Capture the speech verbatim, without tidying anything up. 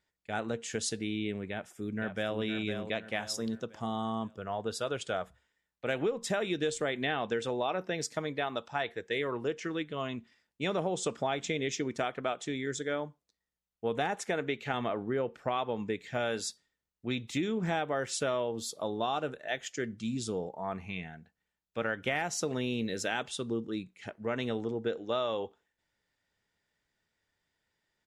got electricity and we got food in our belly and we got gasoline at the pump and all this other stuff. But I will tell you this right now, there's a lot of things coming down the pike that they are literally going, you know, the whole supply chain issue we talked about two years ago? Well, that's going to become a real problem because we do have ourselves a lot of extra diesel on hand, but our gasoline is absolutely running a little bit low.